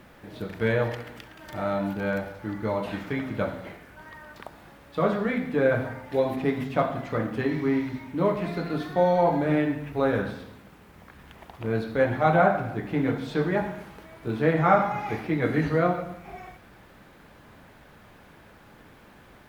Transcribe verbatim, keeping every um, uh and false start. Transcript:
It's of Baal, and uh, who God defeated them. So as we read uh, First Kings chapter twenty, we notice that there's four main players. There's Ben-Hadad, the king of Syria. There's Ahab, the king of Israel.